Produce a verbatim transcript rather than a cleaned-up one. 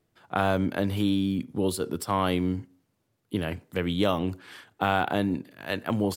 Um, and he was at the time, you know, very young, uh, and, and, and was